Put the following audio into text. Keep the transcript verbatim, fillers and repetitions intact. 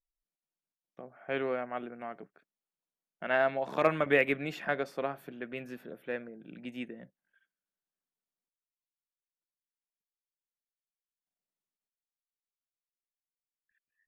طب حلو يا معلم انه عجبك. انا مؤخرا ما بيعجبنيش حاجه الصراحه في اللي بينزل في الافلام الجديده يعني.